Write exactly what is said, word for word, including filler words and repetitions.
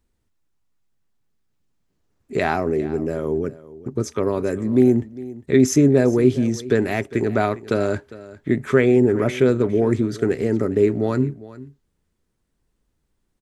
Yeah, I don't even know what what's going on with that. You mean, have you seen that way he's been acting about uh, Ukraine and Russia, the war he was going to end on day one?